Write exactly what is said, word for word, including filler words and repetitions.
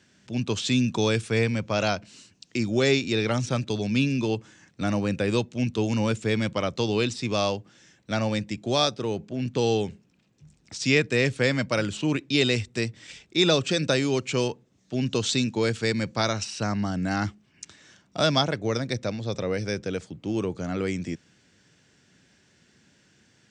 punto cinco F M para Higüey y el Gran Santo Domingo, la noventa y dos punto uno F M para todo el Cibao, la noventa y cuatro punto siete F M para el sur y el este y la ochenta y ocho punto cinco F M para Samaná. Además, recuerden que estamos a través de Telefuturo, Canal veinte.